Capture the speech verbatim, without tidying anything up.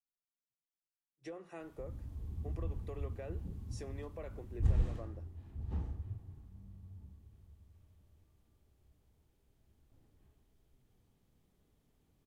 John Hancock, un productor local, se unió para completar la banda.